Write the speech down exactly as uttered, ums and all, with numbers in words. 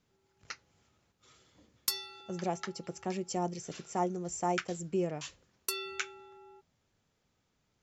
здравствуйте, подскажите адрес официального сайта сбера.